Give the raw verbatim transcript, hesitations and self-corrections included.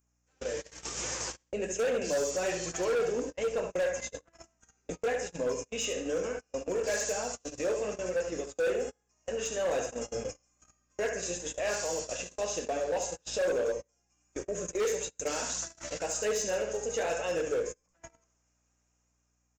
In de training mode kan je de tutorial doen en je kan practicen. In practice mode kies je een nummer, een moeilijkheidsgraad, een deel van het nummer dat je wilt spelen en de snelheid van het nummer. Practice is dus erg handig als je vastzit bij een lastige solo. Je oefent eerst op z'n traagst en gaat steeds sneller totdat je uiteindelijk lukt.